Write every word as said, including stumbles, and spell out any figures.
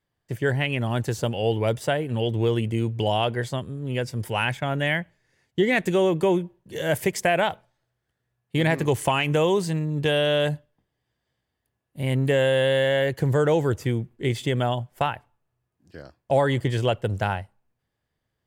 If you're hanging on to some old website, an old Willy Do blog or something, you got some Flash on there, you're going to have to go go uh, fix that up. You're going to have to go find those and uh, and uh, convert over to H T M L five. Yeah. Or you could just let them die.